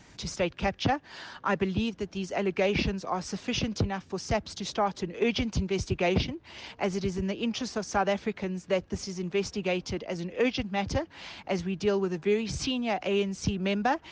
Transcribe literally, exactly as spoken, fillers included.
to state capture. I believe that these allegations are sufficient enough for SAPS to start an urgent investigation, as it is in the interest of South Africans that this is investigated as an urgent matter, as we deal with a very senior A N C member